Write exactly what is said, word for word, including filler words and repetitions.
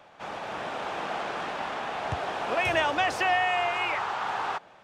Lionel Messi!